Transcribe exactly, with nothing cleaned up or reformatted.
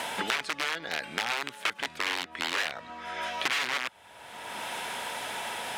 And once again at nine fifty-three p m